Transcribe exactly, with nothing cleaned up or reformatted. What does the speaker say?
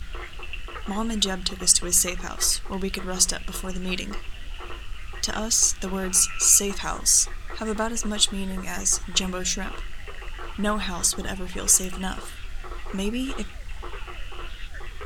Mom and Jeb took us to a safe house, where we could rest up before the meeting. To us, the words safe house have about as much meaning as jumbo shrimp. No house would ever feel safe enough. Maybe if